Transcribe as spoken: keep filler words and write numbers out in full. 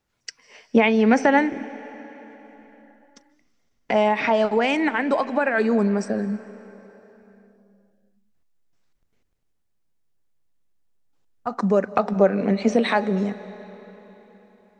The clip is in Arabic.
يعني مثلا آه، حيوان عنده اكبر عيون مثلا. اكبر اكبر من حيث الحجم يعني.